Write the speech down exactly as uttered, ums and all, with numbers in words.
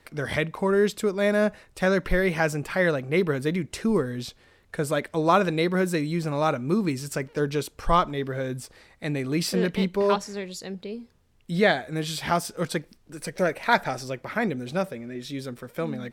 their headquarters to Atlanta, Tyler Perry has entire like neighborhoods. They do tours because like a lot of the neighborhoods they use in a lot of movies, it's like they're just prop neighborhoods and they lease them to people. Houses are just empty. Yeah, and there's just houses, or it's like it's like they're like half houses like behind them. There's nothing, and they just use them for filming. Mm-hmm. Like